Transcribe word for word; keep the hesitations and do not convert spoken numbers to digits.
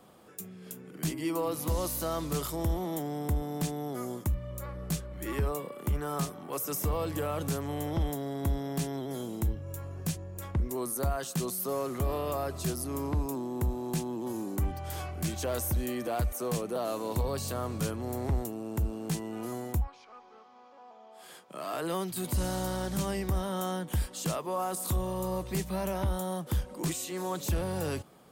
میگی باز واسم بخون، بیا اینم واسه سالگردمون. گذشت دو سال راحت چه زود، میچسبید حتی دعواهاشم بمون. الان تو تنهای من شبا از خواب میپرم، گوشیمو چک